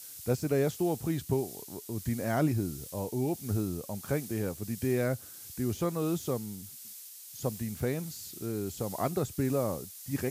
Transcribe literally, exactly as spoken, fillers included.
der sætter jeg stor pris på din ærlighed og åbenhed omkring det her, fordi det er, det er jo sådan noget, som, som dine fans, øh, som andre spillere, de